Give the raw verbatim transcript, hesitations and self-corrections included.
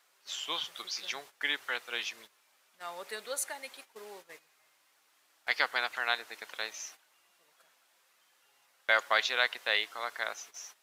Susto, se tinha um creeper atrás de mim. Não, eu tenho duas carnes aqui cruas, velho. Aqui, ó, põe na fornalha aqui atrás. É, pode tirar que tá aí e colocar essas.